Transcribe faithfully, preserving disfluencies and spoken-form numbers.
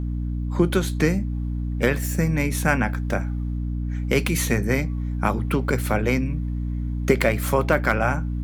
Ούτωστε έλθεν εις άνακτα, έκησε δε αυτού κεφαλήν τε καηφώτα καλά